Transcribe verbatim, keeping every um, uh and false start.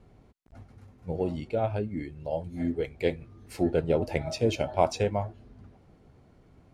我依家喺元朗裕榮徑，附近有停車場泊車嗎